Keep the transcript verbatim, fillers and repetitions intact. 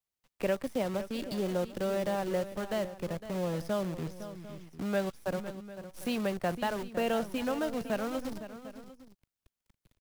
creo que se llama así, y el otro era Left four Dead, que era como de zombies. Me gustaron, sí, me encantaron, pero sí no me gustaron los